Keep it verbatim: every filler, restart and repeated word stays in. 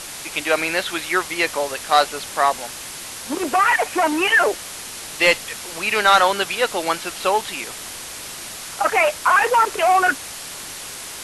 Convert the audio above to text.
you can do. I mean, this was your vehicle that caused this problem. We bought it from you. That we do not own the vehicle once it's sold to you. Okay, I want the owner